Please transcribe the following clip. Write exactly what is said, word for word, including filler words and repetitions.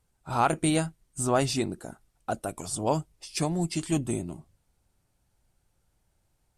Гарпія – зла жінка, а також зло, що мучить людину.